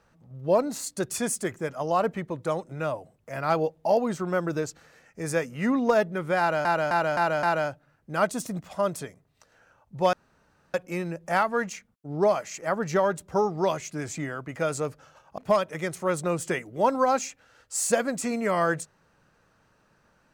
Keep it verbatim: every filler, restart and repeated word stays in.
One statistic that a lot of people don't know, and I will always remember this, is that you led Nevada, Nevada, Nevada, Nevada not just in punting, but in average rush, average yards per rush this year because of a punt against Fresno State. One rush, seventeen yards.